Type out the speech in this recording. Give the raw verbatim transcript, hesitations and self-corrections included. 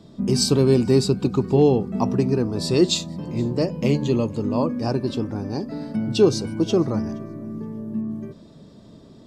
இஸ்ரவேல் தேசத்துக்கு போ அப்படிங்கிற மெசேஜ் இந்த ஏஞ்சல் ஆஃப் த லார்ட் யாருக்கு சொல்றாங்க? ஜோசப்க்கு சொல்றாங்க.